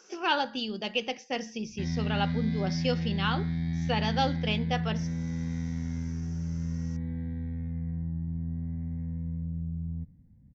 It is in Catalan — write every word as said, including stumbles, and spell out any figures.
relatiu d'aquest exercici sobre la puntuació final serà del trenta per cent.